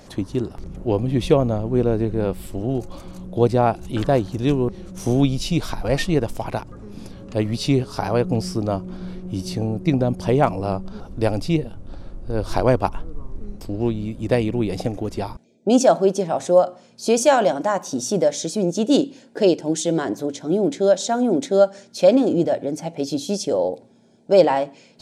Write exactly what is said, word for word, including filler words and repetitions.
推进了。我们学校呢，为了这个服务国家“一带一路”，服务一汽海外事业的发展，呃，一汽海外公司呢，已经订单培养了两届，呃，海外版，服务一“一带一路”沿线国家。闵晓辉介绍说，学校两大体系的实训基地可以同时满足乘用车、商用车全领域的人才培训需求。未来，